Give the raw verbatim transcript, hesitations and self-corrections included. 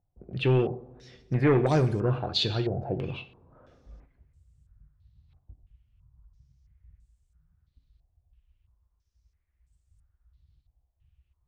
就你只有蛙泳游得好，其他泳才游得好。